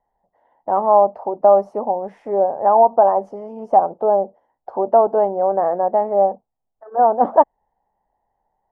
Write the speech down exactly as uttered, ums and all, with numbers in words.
然后土豆、西红柿，然后我本来其实是想炖土豆炖牛腩的，但是没有那么